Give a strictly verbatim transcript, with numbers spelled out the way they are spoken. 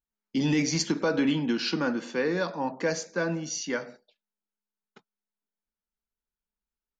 Il n'existe pas de ligne de chemin de fer en Castagniccia.